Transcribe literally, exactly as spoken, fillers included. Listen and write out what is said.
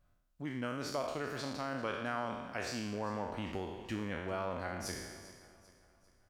we've known this about Twitter for some time, but now I see more and more people doing it well and having success.